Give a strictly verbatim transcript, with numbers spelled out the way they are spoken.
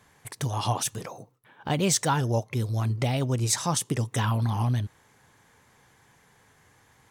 to a hospital. And this guy walked in one day with his hospital gown on and